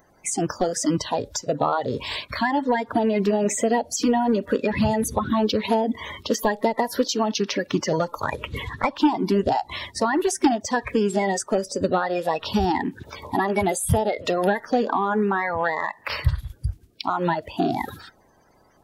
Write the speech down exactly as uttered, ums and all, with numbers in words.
and close and tight to the body. Kind of like when you're doing sit-ups, you know, and you put your hands behind your head, just like that. That's what you want your turkey to look like. I can't do that. So I'm just going to tuck these in as close to the body as I can. And I'm going to set it directly on my rack, on my pan.